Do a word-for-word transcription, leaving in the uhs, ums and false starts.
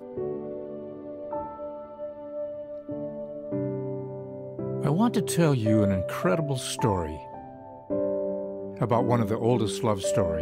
I want to tell you an incredible story about one of the oldest love stories